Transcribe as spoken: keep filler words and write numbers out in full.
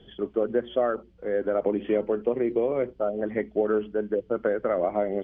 instructor de S A R P eh, de la Policía de Puerto Rico, está en el headquarters del D F P, trabaja en